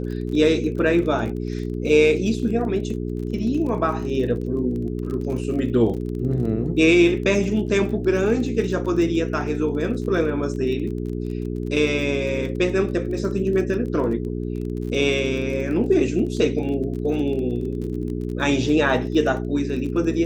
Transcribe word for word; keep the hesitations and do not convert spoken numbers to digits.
e, aí, e por aí vai. É, isso realmente cria uma barreira para o consumidor. Uhum. E aí ele perde um tempo grande que ele já poderia estar resolvendo os problemas dele, é, perdendo tempo nesse atendimento eletrônico. É, não vejo, não sei como, como a engenharia da coisa ali poderia